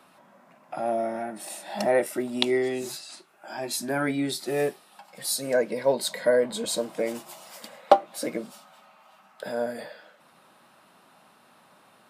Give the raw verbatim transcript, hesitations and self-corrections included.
Uh, I've had it for years. I just never used it. You see, like, it holds cards or something. It's like a... Uh,